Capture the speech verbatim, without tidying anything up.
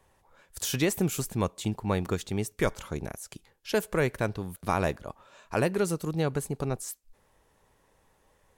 W trzydziestym szóstym odcinku moim gościem jest Piotr Chojnacki, szef projektantów w Allegro. Allegro zatrudnia obecnie ponad